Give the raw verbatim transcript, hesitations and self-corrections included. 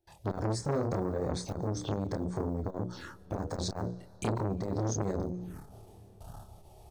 La resta del tauler està construït en formigó pretesat i conté dos viaductes.